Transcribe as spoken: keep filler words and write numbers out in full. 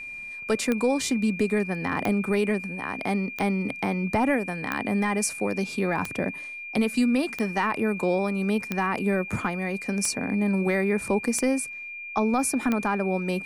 But your goal should be bigger than that and greater than that and and and better than that. And that is for the hereafter. And if you make that your goal and you make that your primary concern and where your focus is, Allah subhanahu wa ta'ala will make